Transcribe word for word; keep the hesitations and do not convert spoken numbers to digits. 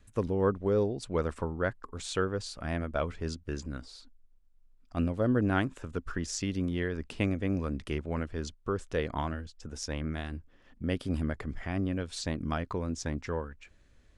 If the Lord wills, whether for wreck or service, I am about his business. On November ninth of the preceding year, the King of England gave one of his birthday honours to the same man, making him a companion of Saint Michael and Saint George.